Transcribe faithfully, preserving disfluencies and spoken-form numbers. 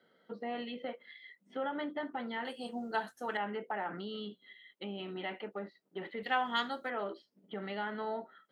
Entonces él dice, solamente en pañales es un gasto grande para mí. Eh, mira que pues yo estoy trabajando, pero yo me gano